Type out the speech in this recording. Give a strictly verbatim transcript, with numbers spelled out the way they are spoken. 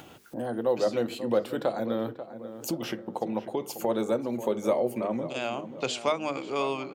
Ja, genau. Wir haben nämlich über Twitter eine zugeschickt bekommen, noch kurz vor der Sendung, vor dieser Aufnahme. Ja, da fragen wir,